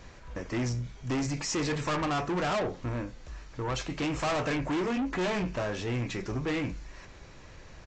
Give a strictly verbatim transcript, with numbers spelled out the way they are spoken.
É, desde, desde que seja de forma natural. Eu acho que quem fala tranquilo encanta a gente, tudo bem.